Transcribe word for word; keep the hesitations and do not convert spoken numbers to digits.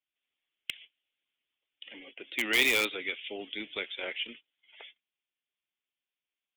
And with the two radios, I get full duplex action.